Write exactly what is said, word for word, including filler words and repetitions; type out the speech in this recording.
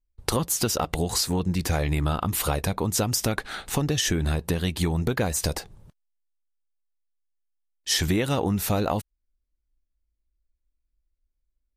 Trotz des Abbruchs wurden die Teilnehmer am Freitag und Samstag von der Schönheit der Region begeistert. Schwerer Unfall auf